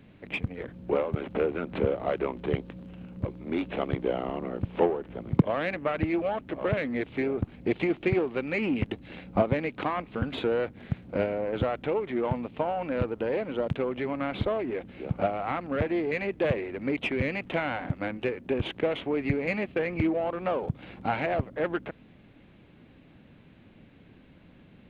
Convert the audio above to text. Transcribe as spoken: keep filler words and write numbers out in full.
action here? Well, Mister President, uh, I don't think of me coming down or Ford coming down. Or anybody you want to bring. If you if you feel the need of any conference, uh, uh, as I told you on the phone the other day, and as I told you when I saw you, yeah. uh, I'm ready any day to meet you any time and to discuss with you anything you want to know. I have every